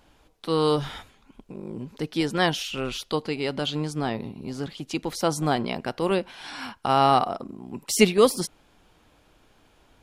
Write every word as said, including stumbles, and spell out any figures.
то, такие, знаешь, что-то, я даже не знаю, из архетипов сознания, которые а, всерьез